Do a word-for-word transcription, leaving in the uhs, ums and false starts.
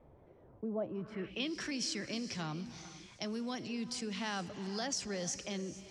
We want you to increase your income, and we want you to have less risk and